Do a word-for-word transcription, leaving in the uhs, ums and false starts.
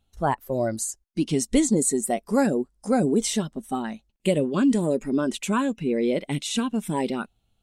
platforms. Because businesses that grow, grow with Shopify. Get a one dollar per month trial period at shopify dot com.